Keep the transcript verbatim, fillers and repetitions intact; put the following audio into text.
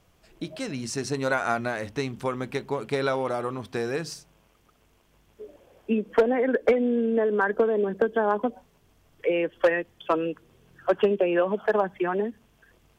¿Y qué dice, señora Ana, este informe que, que elaboraron ustedes? Y fue en el, en el marco de nuestro trabajo, eh, fue son ochenta y dos observaciones